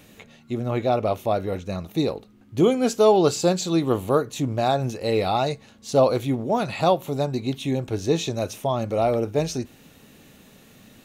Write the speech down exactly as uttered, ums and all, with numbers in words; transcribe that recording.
even though he got about five yards down the field. Doing this, though, will essentially revert to Madden's A I. So if you want help for them to get you in position, that's fine. But I would eventually